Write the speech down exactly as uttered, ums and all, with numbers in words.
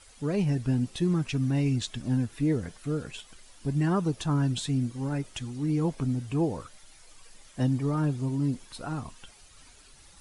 Ray had been too much amazed to interfere at first, but now the time seemed right to reopen the door and drive the lynx out.